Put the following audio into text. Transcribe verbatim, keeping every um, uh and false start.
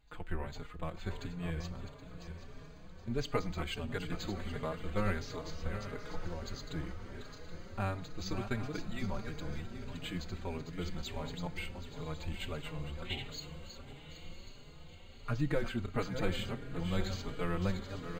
copywriter for about fifteen years now. In this presentation I'm going to be talking about the various sorts of things that copywriters do, and the sort of things that you might be doing if you choose to follow the business writing option that I teach later on in the course. As you go through the presentation, you'll notice that there are links